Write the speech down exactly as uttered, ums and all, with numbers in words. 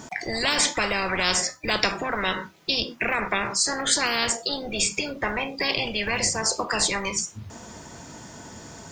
Las palabras "plataforma" y "rampa" son usadas indistintamente en diversas ocasiones.